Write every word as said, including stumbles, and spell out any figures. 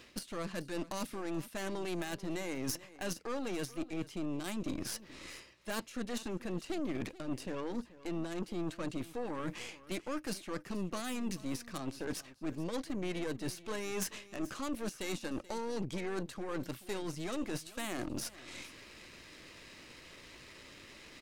orchestra had been offering family matinees as early as the eighteen nineties. That tradition continued until, in nineteen twenty-four, the orchestra combined these concerts with multimedia displays and conversation all geared toward the Phil's youngest fans.